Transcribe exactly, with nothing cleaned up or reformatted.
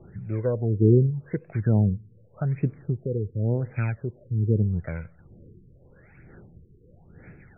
누가복음 십구 장 삼십칠 절에서 사십삼 절입니다.